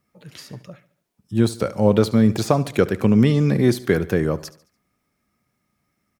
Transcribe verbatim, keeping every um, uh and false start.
Lite sånt där. Just det, och det som är intressant tycker jag att ekonomin i spelet är ju att